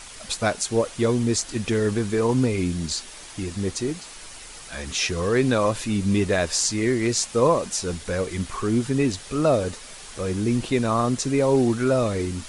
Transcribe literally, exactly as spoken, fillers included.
Perhaps that's what young Mister d'Urberville means, he admitted. And sure enough, he mid have serious thoughts about improving his blood by linking on to the old line.